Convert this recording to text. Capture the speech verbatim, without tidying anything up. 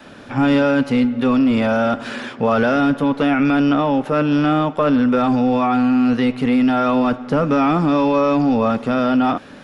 الحياة الدنيا ولا تطع من أغفلنا قلبه عن ذكرنا واتبع هواه وكان